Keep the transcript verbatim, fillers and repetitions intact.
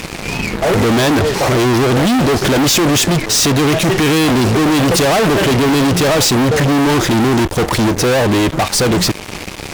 domaine. Et aujourd'hui, donc la mission du SMIC, c'est de récupérer les données littérales. Donc les données littérales, c'est ni plus ni moins que les noms des propriétaires, des parcelles, et cetera.